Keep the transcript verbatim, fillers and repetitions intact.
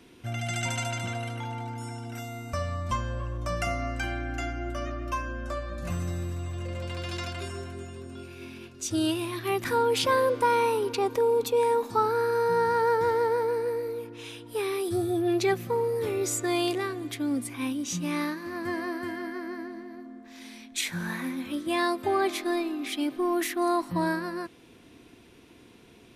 姐儿头上戴着杜鹃花呀，迎着风儿随浪逐彩霞。船儿摇过春水不说话。